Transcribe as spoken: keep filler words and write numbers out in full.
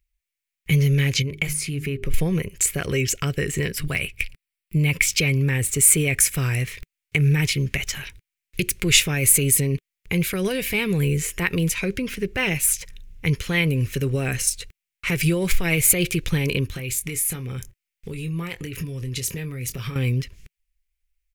And imagine S U V performance that leaves others in its wake. Next-gen Mazda C X five. Imagine better. It's bushfire season, and for a lot of families, that means hoping for the best and planning for the worst. Have your fire safety plan in place this summer, or you might leave more than just memories behind.